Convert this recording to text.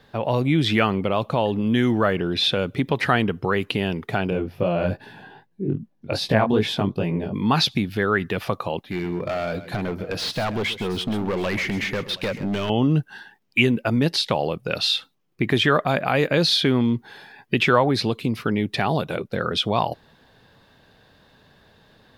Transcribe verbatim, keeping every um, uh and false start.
I'll use young, but I'll call new writers, uh, people trying to break in, kind of uh, establish something, uh, must be very difficult. You uh, kind of establish those new relationships, get known in amidst all of this, because you're. I, I assume that you're always looking for new talent out there as well.